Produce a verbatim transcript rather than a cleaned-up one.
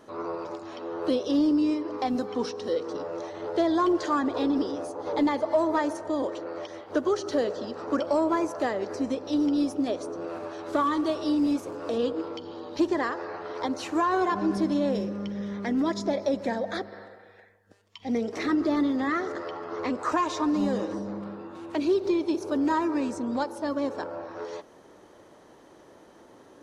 The emu and the bush turkey. They're long-time enemies, and they've always fought. The bush turkey would always go to the emu's nest, find the emu's egg, pick it up, and throw it up into the air, and watch that egg go up, and then come down in an arc, and crash on the earth. And he'd do this for no reason whatsoever.